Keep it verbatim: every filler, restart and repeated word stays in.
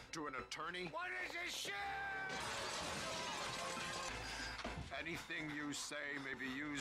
to an attorney? What is this shit? Anything you say may be used